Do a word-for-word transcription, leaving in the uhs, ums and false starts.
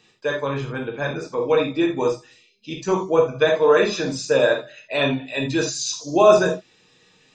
Declaration of Independence, but what he did was he took what the Declaration said and, and just wasn't